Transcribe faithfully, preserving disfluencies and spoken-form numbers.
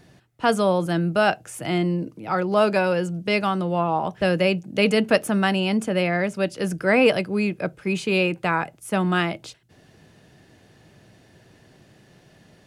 puzzles and books, and our logo is big on the wall. So they they did put some money into theirs, which is great. Like, we appreciate that so much.